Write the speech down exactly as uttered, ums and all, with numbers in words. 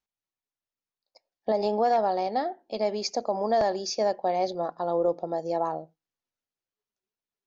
La llengua de balena era vista com una delícia de Quaresma a l'Europa medieval.